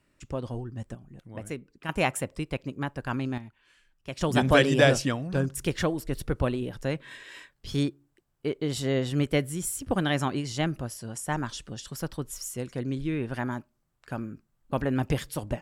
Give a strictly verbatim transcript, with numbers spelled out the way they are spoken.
j'ai pas de rôle, mettons. Là. Ouais. Ben, quand tu es accepté, techniquement, tu as quand même un, quelque chose à pas lire. Une validation. Tu as un petit quelque chose que tu peux pas lire. T'sais. Puis je, je m'étais dit, si pour une raison X, j'aime pas ça, ça marche pas, je trouve ça trop difficile, que le milieu est vraiment comme complètement perturbant.